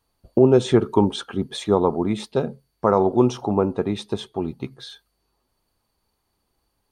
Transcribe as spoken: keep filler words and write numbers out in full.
Una circumscripció laborista per a alguns comentaristes polítics.